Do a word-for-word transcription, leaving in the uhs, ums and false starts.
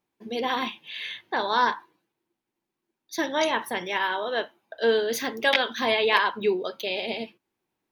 ไม่ได้ แต่ว่า ฉันก็อยากสัญญาว่าแบบ เออ ฉันกำลังพยายามอยู่อะแก